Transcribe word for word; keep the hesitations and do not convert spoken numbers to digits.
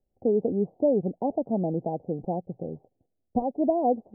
Clues that use safe and ethical manufacturing practices. Pack your bags.